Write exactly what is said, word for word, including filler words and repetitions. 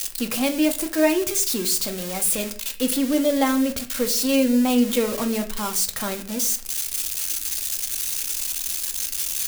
You can be of the greatest use to me, I said, if you will allow me to presume, Major, on your past kindness.